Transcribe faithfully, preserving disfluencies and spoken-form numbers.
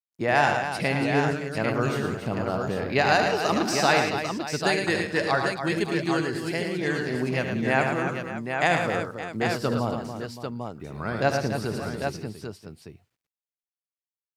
Yeah, ten year anniversary coming up there. Yeah, I'm excited. The thing that our we could be doing this ten years and we have never, ever missed a month. Missed a month. That's consistency. That's consistency.